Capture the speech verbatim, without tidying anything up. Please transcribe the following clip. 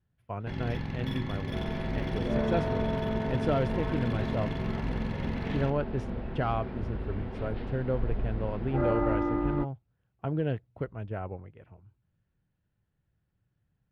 fun at night and do my work and was successful. And so I was thinking to myself, you know what, this job isn't for me. So I turned over to Kendall. I leaned over. I said, Kendall, I'm going to quit my job when we get home.